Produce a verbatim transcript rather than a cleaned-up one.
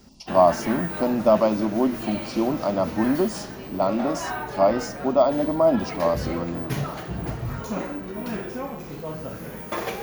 Straßen können dabei sowohl die Funktion einer Bundes-, Landes-, Kreis- oder einer Gemeindestraße übernehmen.